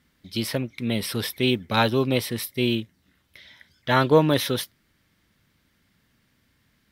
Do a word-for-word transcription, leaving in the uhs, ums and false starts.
जिस्म में सुस्ती, बाजू में सुस्ती, टांगों में सुस्ती,